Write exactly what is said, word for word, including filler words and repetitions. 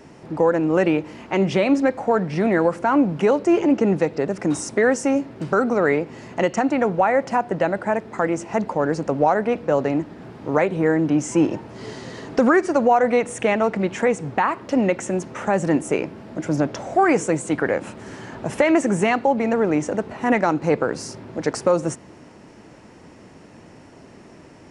Gordon Liddy and James McCord Junior were found guilty and convicted of conspiracy, burglary, and attempting to wiretap the Democratic Party's headquarters at the Watergate building right here in D C The roots of the Watergate scandal can be traced back to Nixon's presidency, which was notoriously secretive. A famous example being the release of the Pentagon Papers, which exposed the